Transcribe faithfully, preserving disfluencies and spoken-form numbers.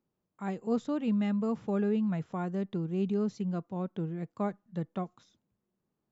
I also remember following my father to Radio Singapore to record the talks